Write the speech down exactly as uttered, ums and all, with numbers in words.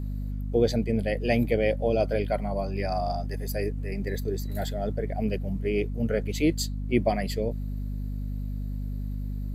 pogués entendre l'any que ve o l'altre el Carnaval ja de festa d'interès turístic nacional, perquè hem de complir uns requisits i per això